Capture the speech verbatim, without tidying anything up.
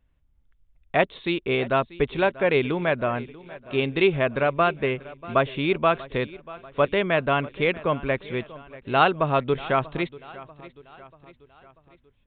H ਸੀ ਏ ਦਾ ਪਿਛਲਾ ਘਰੇਲੂ ਮੈਦਾਨ ਕੇਂਦਰੀ ਹੈਦਰਾਬਾਦ ਦੇ ਬਾਸ਼ੀਰਬਾਗ ਸਥਿਤ ਫਤਿਹ ਮੈਦਾਨ ਖੇਡ ਕੰਪਲੈਕਸ ਵਿੱਚ ਲਾਲ ਬਹਾਦੁਰ ਸ਼ਾਸਤਰੀ